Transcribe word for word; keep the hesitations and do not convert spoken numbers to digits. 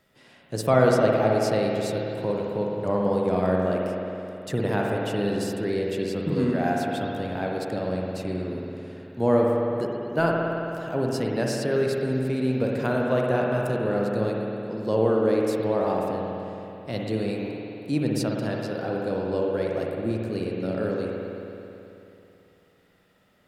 As far as like, I would say just a quote unquote normal yard, like two and a half inches, three inches of bluegrass or something, I was going to more of the, not, I wouldn't say necessarily spoon feeding, but kind of like that method where I was going lower rates more often and doing, even sometimes I would go low rate like weekly in the early